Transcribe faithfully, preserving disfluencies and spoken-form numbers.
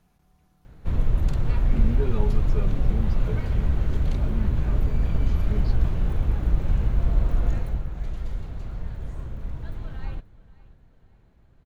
Niederlausitzer Museumsrecht.